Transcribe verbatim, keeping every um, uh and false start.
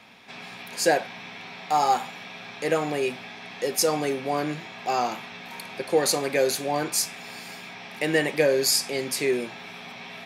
except uh, it only it's only one. Uh, the chorus only goes once, and then it goes into